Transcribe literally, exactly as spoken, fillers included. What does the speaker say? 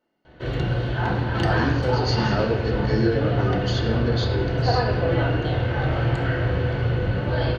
Ahí fue asesinado en medio de la Revolución de Asturias.